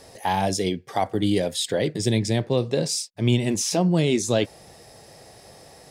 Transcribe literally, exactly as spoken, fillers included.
as a property of Stripe is an example of this. I mean, in some ways, like